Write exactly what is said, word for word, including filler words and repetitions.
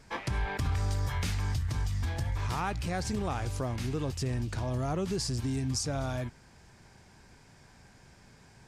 Podcasting live from Littleton, Colorado, this is The Inside.